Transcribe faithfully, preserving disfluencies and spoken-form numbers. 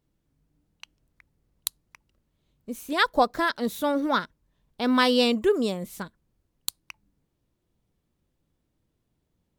Nsia kɔka nson ho a, ɛma yɛn du mmiɛnsa.